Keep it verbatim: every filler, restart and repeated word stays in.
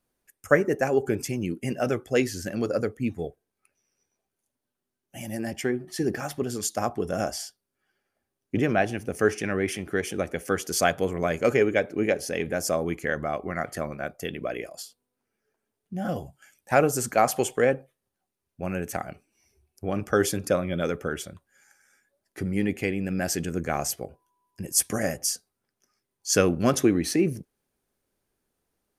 Pray that that will continue in other places and with other people. Man, isn't that true? See, the gospel doesn't stop with us. Could you imagine if the first generation Christians, like the first disciples, were like, okay, we got we got saved. That's all we care about. We're not telling that to anybody else. No. How does this gospel spread? One at a time. One person telling another person, communicating the message of the gospel, and it spreads. So once we receive